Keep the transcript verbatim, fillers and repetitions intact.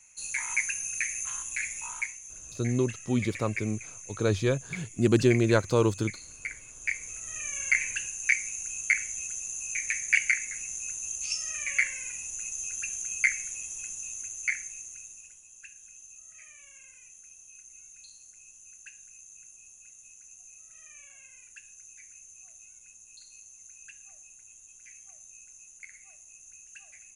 Ten nurt pójdzie w tamtym okresie. Nie będziemy mieli aktorów, tylko...